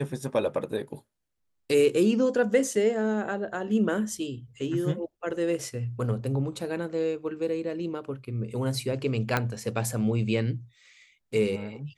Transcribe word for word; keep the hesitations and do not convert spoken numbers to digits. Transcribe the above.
¿Te fuiste para la parte de Cusco? Eh, he ido otras veces a, a- a Lima, sí, he ido Ujú. un par de veces. Bueno, tengo muchas ganas de volver a ir a Lima porque me- es una ciudad que me encanta, se pasa muy bien. Eh, Ya.